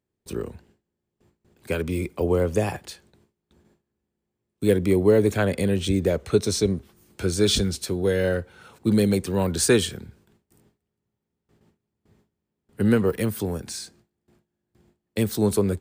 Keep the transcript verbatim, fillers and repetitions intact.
through. We got to be aware of that. We got to be aware of the kind of energy that puts us in positions to where we may make the wrong decision. Remember, influence. Influence on the